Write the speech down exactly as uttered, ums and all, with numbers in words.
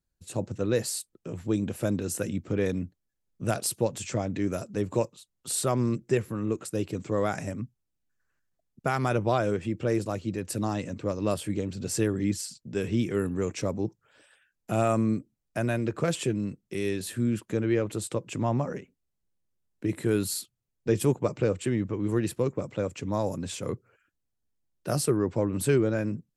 top of the list of wing defenders that you put in that spot to try and do that. They've got some different looks they can throw at him. Bam Adebayo, if he plays like he did tonight and throughout the last few games of the series, the Heat are in real trouble. Um, and then the question is, who's going to be able to stop Jamal Murray? Because they talk about playoff Jimmy, but we've already spoke about playoff Jamal on this show. That's a real problem too. And then